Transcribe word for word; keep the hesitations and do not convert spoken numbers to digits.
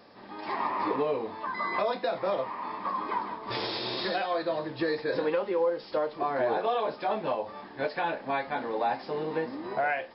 Hello. I like that better. Okay, now I talk to Jason. So we know the order starts with. All right. I thought I was done though. That's kind of why I kind of relaxed a little bit. All right.